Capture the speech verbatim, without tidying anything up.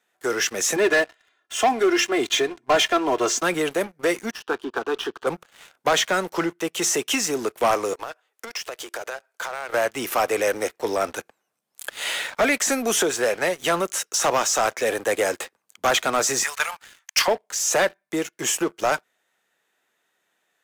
görüşmesini de son görüşme için başkanın odasına girdim ve üç dakikada çıktım. Başkan kulüpteki sekiz yıllık varlığıma üç dakikada karar verdiği ifadelerini kullandı. Alex'in bu sözlerine yanıt sabah saatlerinde geldi. Başkan Aziz Yıldırım çok sert bir üslupla